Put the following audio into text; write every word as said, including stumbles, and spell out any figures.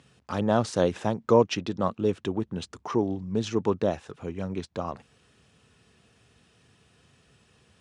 I now say, thank God she did not live to witness the cruel, miserable death of her youngest darling.